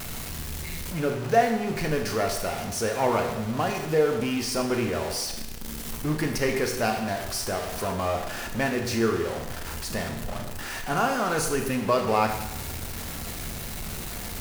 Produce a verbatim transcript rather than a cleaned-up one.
you know, then you can address that and say, all right, might there be somebody else who can take us that next step from a managerial standpoint? And I honestly think Bud Black